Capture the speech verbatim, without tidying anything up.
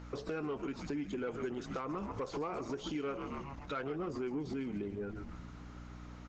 постоянного представителя Афганистана, посла Захира Танина, за его заявление.